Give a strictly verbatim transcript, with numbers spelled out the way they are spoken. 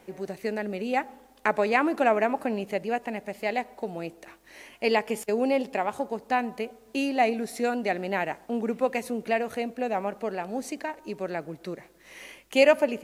Diputación de Almería, apoyamos y colaboramos con iniciativas tan especiales como esta, en las que se une el trabajo constante y la ilusión de Almenara, un grupo que es un claro ejemplo de amor por la música y por la cultura. Quiero felicitar